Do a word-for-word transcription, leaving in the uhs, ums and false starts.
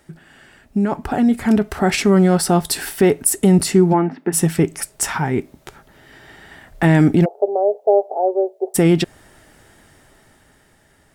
Not put any kind of pressure on yourself to fit into one specific type. Um, you know, for myself, I was the sage.